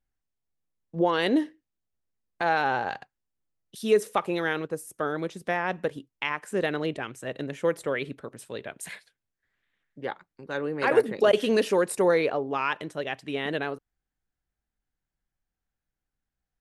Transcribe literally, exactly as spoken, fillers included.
one, uh, he is fucking around with a sperm, which is bad, but he accidentally dumps it. In the short story, he purposefully dumps it. Yeah, I'm glad we made I that was change. Liking the short story a lot until I got to the end, and I was